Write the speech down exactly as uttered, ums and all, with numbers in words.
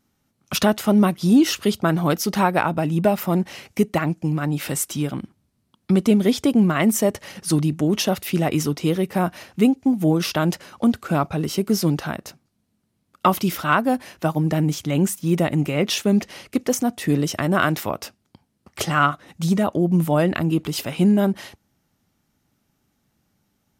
Statt von Magie spricht man heutzutage aber lieber von Gedanken manifestieren. Mit dem richtigen Mindset, so die Botschaft vieler Esoteriker, winken Wohlstand und körperliche Gesundheit. Auf die Frage, warum dann nicht längst jeder in Geld schwimmt, gibt es natürlich eine Antwort. Klar, die da oben wollen angeblich verhindern,